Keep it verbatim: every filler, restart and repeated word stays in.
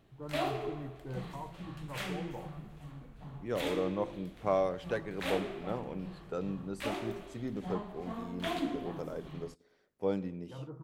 Dann mit äh, Parkflüssen nach vorn machen. Ja, oder noch ein paar stärkere Bomben, ne? Und dann ist natürlich die Zivilbevölkerung, die darunter leidet. Und das wollen die nicht. Ja, aber das